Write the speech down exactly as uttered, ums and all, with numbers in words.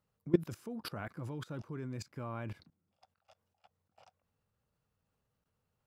With the full track, I've also put in this guide